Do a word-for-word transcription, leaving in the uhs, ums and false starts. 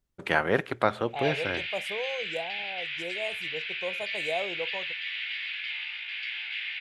Que a ver qué pasó, A pues, ver qué eh. pasó, ya llegas y ves que todo está callado, y luego cuando te